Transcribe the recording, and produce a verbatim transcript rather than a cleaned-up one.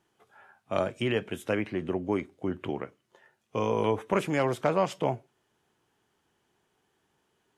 или представителей другой культуры. Впрочем, я уже сказал, что